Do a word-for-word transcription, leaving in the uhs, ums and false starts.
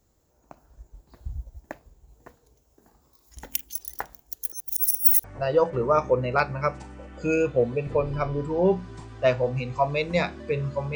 นายกหรือว่าคนในรัฐนะครับคือผมเป็นคนทำ ยูทูบ แต่ผมเห็นคอมเมนต์เนี่ยเป็นคอมเมนต์